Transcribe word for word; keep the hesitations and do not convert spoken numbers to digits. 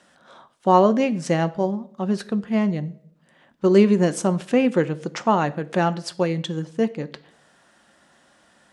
followed the example of his companion, believing that some favorite of the tribe had found its way into the thicket.